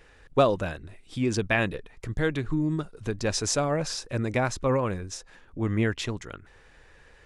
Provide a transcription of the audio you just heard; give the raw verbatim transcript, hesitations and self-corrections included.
Well then, he is a bandit, compared to whom the De Cesaris and the Gasparones were mere children.